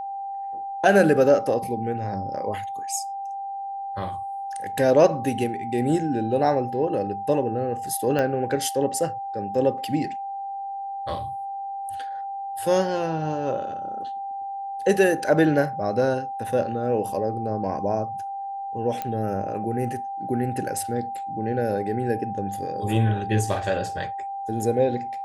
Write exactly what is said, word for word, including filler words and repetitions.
انا اللي بدات اطلب منها واحد كويس. اه. كرد جم- جميل للي انا عملته لها، للطلب اللي انا نفذته لها، انه ما كانش طلب سهل، كان طلب كبير. اه. ف إيه، اتقابلنا بعدها، اتفقنا وخرجنا مع بعض، ورحنا جنينة جنينة الأسماك، جنينة جميلة جدا في في ودين اللي بيسبح فيها الاسماك. في الزمالك.